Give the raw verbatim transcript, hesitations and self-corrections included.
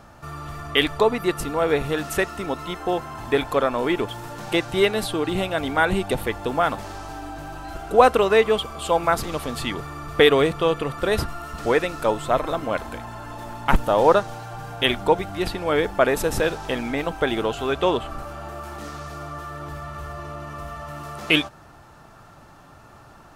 El COVID diecinueve es el séptimo tipo del coronavirus, que tiene su origen en animales y que afecta a humanos. Cuatro de ellos son más inofensivos, pero estos otros tres pueden causar la muerte. Hasta ahora, el COVID diecinueve parece ser el menos peligroso de todos. El